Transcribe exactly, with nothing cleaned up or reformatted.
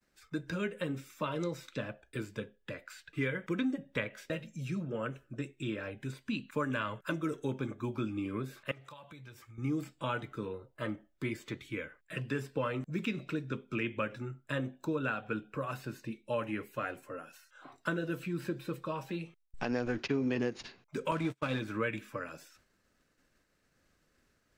The third and final step is the text. Here, put in the text that you want the A I to speak. For now, I'm going to open Google News and copy this news article and paste it here. At this point, we can click the play button and Colab will process the audio file for us. Another few sips of coffee. Another two minutes. The audio file is ready for us.